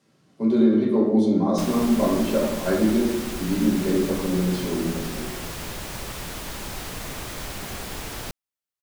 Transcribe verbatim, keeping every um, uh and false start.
Unter den rigorosen Maßnahmen waren sicher auch einige, die gegen die Genfer Konvention